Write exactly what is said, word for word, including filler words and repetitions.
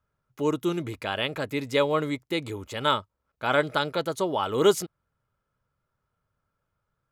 परतून भिकाऱ्यांखातीर जेवण विकतें घेवचें ना कारण तांकां ताचो वालोरच ना.